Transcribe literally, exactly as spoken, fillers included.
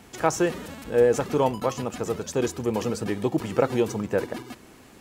kasy, za którą właśnie na przykład za te cztery stówy możemy sobie dokupić brakującą literkę.